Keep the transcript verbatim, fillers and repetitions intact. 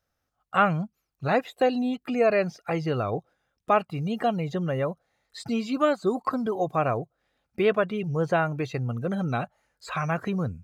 आं लाइफस्टाइलनि क्लियारेन्स आइजोलाव पार्टिनि गाननाय-जोमनायाव स्निजिबा जौखोन्दो अफाराव बेबादि मोजां बेसेन मोनगोन होन्ना सानाखैमोन!